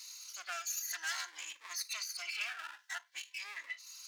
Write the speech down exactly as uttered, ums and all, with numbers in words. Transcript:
today's tsunami was just a hair at the end.